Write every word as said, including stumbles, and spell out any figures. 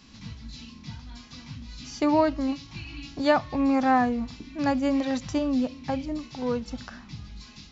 Сегодня я умираю на день рождения один годик.